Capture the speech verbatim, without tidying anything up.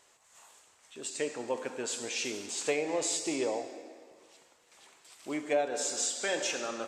Just take a look at this machine. Stainless steel. We've got a suspension on the